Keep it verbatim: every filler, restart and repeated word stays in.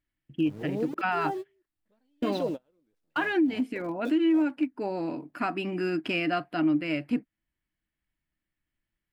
聞いたりとか、そう、あるんですよ。私は結構カービング系だったので、鉄